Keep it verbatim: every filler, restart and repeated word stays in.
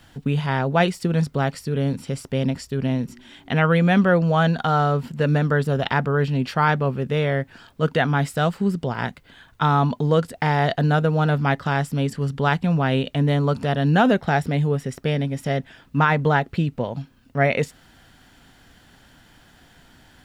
We had white students, Black students, Hispanic students. And I remember one of the members of the Aborigine tribe over there looked at myself, who's Black, um, looked at another one of my classmates who was Black and white, and then looked at another classmate who was Hispanic and said, "My Black people," right? It's